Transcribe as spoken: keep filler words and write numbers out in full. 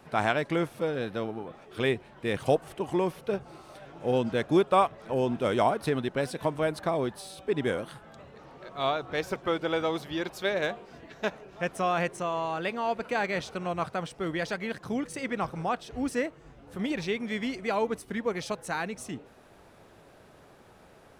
daher gelaufen, da, ein bisschen den Kopf durchlüften. Und äh, gut da. Und äh, ja, jetzt haben wir die Pressekonferenz gehabt und jetzt bin ich bei euch. Ah, besser bödeln als wir zwei, he? Hat es einen längeren Abend gegeben gestern noch nach dem Spiel? Wie war es eigentlich cool gewesen? Ich bin nach dem Match raus. Für mich war es irgendwie wie, wie Albert zu Freiburg, es war schon zehn.